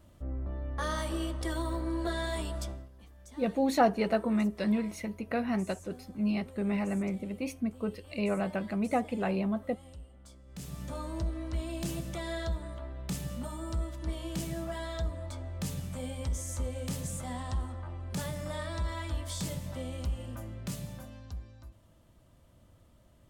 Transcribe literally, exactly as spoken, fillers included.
ja puusad ja tagument on üldiselt ikka ühendatud, nii et kui mehele meeldivad istmikud, ei ole tal ka midagi laiemate.